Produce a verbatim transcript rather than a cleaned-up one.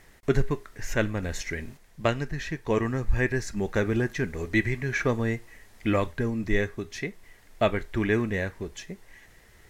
অধ্যাপক সালমা নাসরিন, বাংলাদেশে corona virus মোকাবেলার জন্য বিভিন্ন সময়ে লকডাউন দেয়া হচ্ছে, আবার তুলেও নেওয়া হচ্ছে।